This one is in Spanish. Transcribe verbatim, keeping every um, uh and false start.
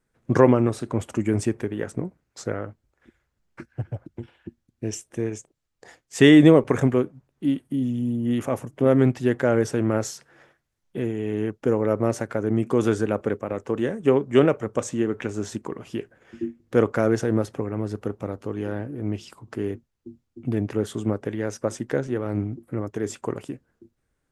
Roma no se construyó en siete días, ¿no? O sea, este, es- sí, digo, por ejemplo, y, y afortunadamente ya cada vez hay más eh, programas académicos desde la preparatoria. Yo, yo en la prepa sí llevé clases de psicología, pero cada vez hay más programas de preparatoria en México que dentro de sus materias básicas llevan la materia de psicología.